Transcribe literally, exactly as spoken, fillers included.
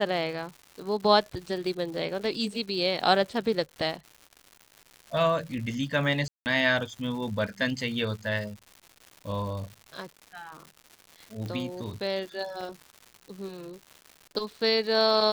रहेगा। तो वो बहुत जल्दी बन जाएगा, मतलब इजी भी है और अच्छा भी लगता है। अ, इडली का मैंने सुना है यार, उसमें वो बर्तन चाहिए होता है। और अच्छा। वो भी तो तो फिर अ, हम्म तो फिर